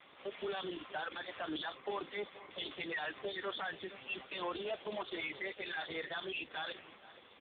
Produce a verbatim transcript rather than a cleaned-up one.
Popular-Militar Valle Camila, porque el general Pedro Sánchez, en teoría, como se dice en la jerga militar,